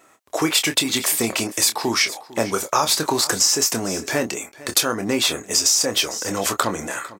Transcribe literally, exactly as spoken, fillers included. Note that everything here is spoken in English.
Quick strategic thinking is crucial, and with obstacles consistently impending, determination is essential in overcoming them.